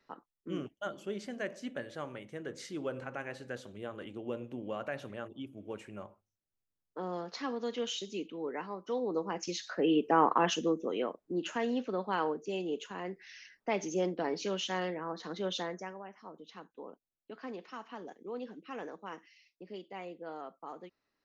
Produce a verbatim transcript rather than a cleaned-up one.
好，嗯，嗯，那所以现在基本上每天的气温它大概是在什么样的一个温度？我要带什么样的衣服过去呢？呃，差不多就十几度，然后中午的话，其实可以到二十度左右。你穿衣服的话，我建议你穿带几件短袖衫，然后长袖衫加个外套就差不多了，就看你怕不怕冷。如果你很怕冷的话，你可以带一个薄的。